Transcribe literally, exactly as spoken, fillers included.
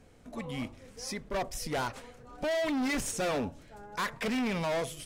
de se propiciar punição a criminosos